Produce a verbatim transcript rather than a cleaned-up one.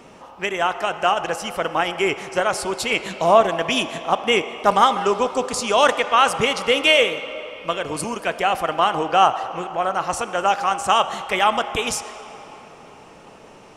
मेरे आका दाद रसी फरमाएंगे, जरा सोचें, और नबी अपने तमाम लोगों को किसी और के पास भेज देंगे, मगर हुजूर का क्या फरमान होगा। मौलाना हसन रजा खान साहब क़यामत के इस